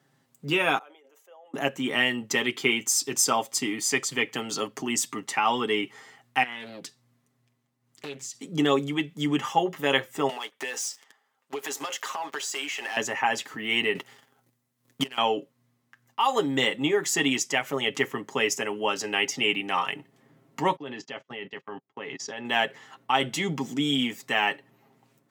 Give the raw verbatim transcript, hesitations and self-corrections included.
Yeah, I mean, the film at the end dedicates itself to six victims of police brutality, and it's, you know, you would you would hope that a film like this, with as much conversation as it has created, you know, I'll admit, New York City is definitely a different place than it was in nineteen eighty-nine. Brooklyn is definitely a different place, and that I do believe that